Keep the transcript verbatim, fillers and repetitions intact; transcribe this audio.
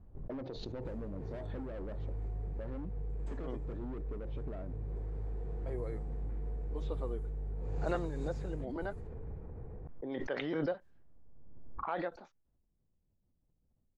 اتكلم في الصفات عموما سواء حلوه او وحشه، فاهم؟ فكره التغيير كده بشكل عام. ايوه ايوه بص يا صديقي، انا من الناس اللي مؤمنه ان التغيير ده حاجه بتحصل